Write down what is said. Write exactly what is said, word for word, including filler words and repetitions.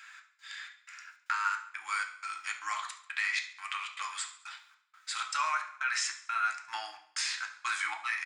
and it was in rock accommodation with other clubs. So the door is sitting at the moment, but if you want to,